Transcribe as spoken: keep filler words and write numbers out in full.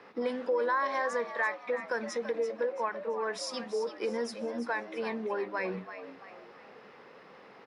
Linkola has attracted considerable controversy both in his home country and worldwide.